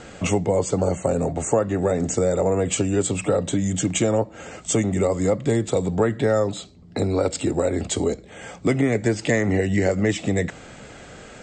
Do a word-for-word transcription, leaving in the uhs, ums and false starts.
Football semifinal. Before I get right into that, I want to make sure you're subscribed to the YouTube channel so you can get all the updates, all the breakdowns, and let's get right into it. Looking at this game here, you have Michigan